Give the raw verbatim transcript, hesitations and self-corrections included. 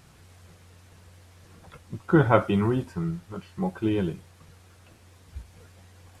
It could have been written much more clearly.